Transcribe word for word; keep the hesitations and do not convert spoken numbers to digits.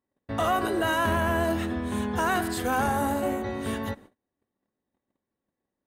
All my life I've tried.